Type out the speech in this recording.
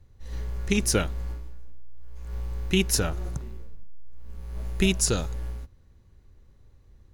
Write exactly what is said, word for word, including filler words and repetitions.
Pizza. Pizza. Pizza.